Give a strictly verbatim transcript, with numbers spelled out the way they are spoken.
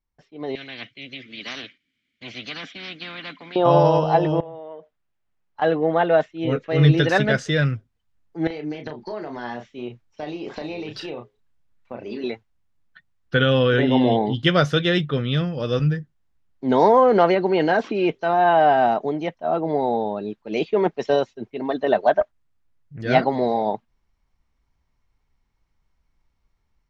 Así me dio una gastritis viral. Ni siquiera así de que hubiera comido Oh, algo, algo malo así. un- Fue una literalmente, intoxicación. me, me tocó nomás así. Salí, salí Pucha. elegido. Fue horrible. Pero, Fue ¿y, y como, qué pasó? ¿Qué habéis comido? ¿O dónde? no, no había comido nada. Sí, estaba, un día estaba como en el colegio, me empecé a sentir mal de la guata. Ya ¿Ya? como